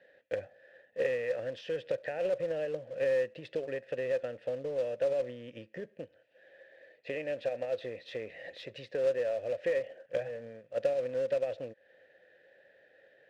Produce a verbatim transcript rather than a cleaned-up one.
Ja. Øh, og hans søster Carla Pinarello, øh, de stod lidt for det her Gran Fondo, og der var vi i Egypten. Chilenerne tager meget til, til, til de steder der og holder ferie. Ja. Øhm, og der var vi nede, der var sådan